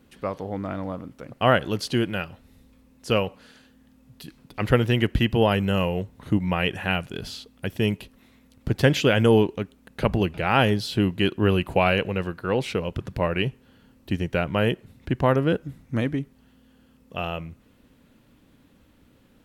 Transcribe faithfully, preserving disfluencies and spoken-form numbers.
about the whole nine eleven thing. All right, let's do it now. So I'm trying to think of people I know who might have this. I think potentially I know a couple of guys who get really quiet whenever girls show up at the party. Do you think that might be part of it? Maybe. Um,